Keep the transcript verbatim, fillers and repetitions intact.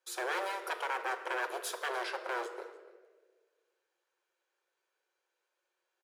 Собрание, которое будет проводиться по нашей просьбе.